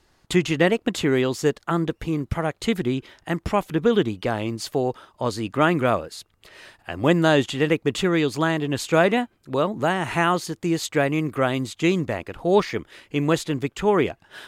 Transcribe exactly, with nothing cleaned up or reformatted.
to genetic materials that underpin productivity and profitability gains for Aussie grain growers. And when those genetic materials land in Australia, well, they are housed at the Australian Grains Gene Bank at Horsham in Western Victoria,